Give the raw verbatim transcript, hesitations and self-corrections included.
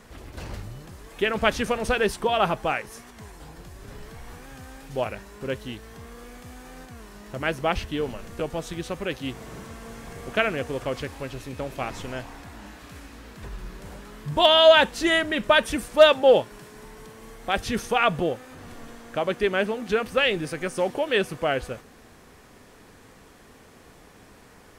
Quem não patifa não sai da escola, rapaz. Bora, por aqui. Tá mais baixo que eu, mano. Então eu posso seguir só por aqui. O cara não ia colocar o checkpoint assim tão fácil, né? Boa, time! Patifamo! Patifabo! Calma que tem mais long jumps ainda. Isso aqui é só o começo, parça.